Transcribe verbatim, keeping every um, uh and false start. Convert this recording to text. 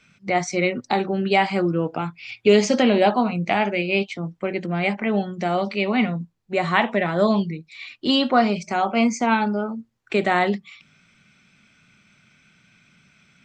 de hacer el- algún viaje a Europa. Yo eso te lo iba a comentar, de hecho, porque tú me habías preguntado que, bueno, viajar, pero ¿a dónde? Y pues he estado pensando, ¿qué tal?